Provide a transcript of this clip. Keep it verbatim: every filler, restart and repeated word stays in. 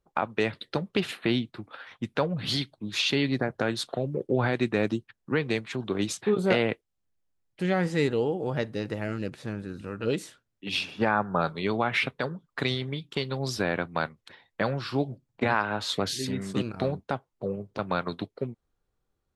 aberto, tão perfeito e tão rico, cheio de detalhes como o Red Dead Redemption dois Tu já, é. tu já zerou o Red Dead Redemption dois? Já, mano, eu acho até um crime quem não zera, mano. É um jogaço, Diga assim, isso de não. ponta a ponta, mano, do